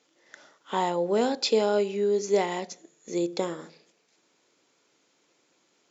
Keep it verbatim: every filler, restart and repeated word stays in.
I will tell you that they don't.